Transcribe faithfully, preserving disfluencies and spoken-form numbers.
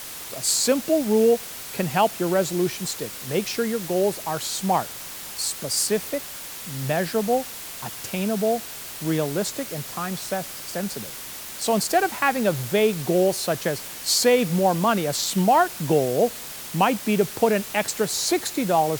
A simple rule can help your resolution stick. Make sure your goals are SMART. Specific, measurable, attainable, realistic, and time sensitive. So instead of having a vague goal such as save more money, a SMART goal might be to put an extra sixty dollars